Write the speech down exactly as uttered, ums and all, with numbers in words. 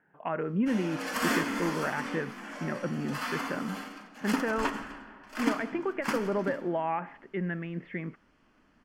Autoimmunity is this overactive, you know, immune system. And so, you know, I think what gets a little bit lost in the mainstream